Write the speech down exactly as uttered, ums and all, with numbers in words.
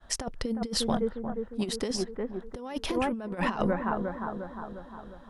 stopped in this one. Use this, though I can't remember how.